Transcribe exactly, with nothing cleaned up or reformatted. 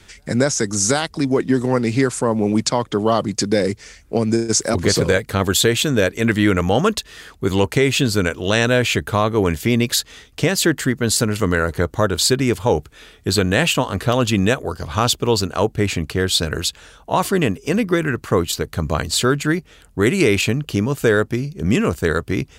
And that's exactly what you're going to hear from when we talk to Robbie today on this episode. We'll get to that conversation, that interview in a moment, with locations in Atlanta, Chicago, and Phoenix. Cancer Treatment Centers of America, part of City of Hope, is a national oncology network of hospitals and outpatient care centers offering an integrated approach that combines surgery, radiation, chemotherapy, immunotherapy,